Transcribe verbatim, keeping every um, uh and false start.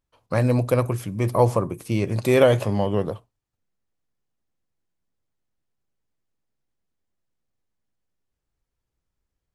مع اني ممكن اكل في البيت اوفر بكتير. انت ايه رايك في الموضوع ده؟